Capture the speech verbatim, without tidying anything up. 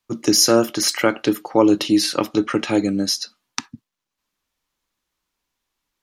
With the self-destructive qualities of the protagonist.